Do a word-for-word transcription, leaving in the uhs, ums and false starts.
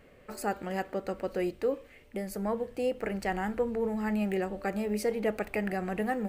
saat melihat foto-foto itu dan semua bukti perencanaan pembunuhan yang dilakukannya bisa didapatkan Gama dengan mudah.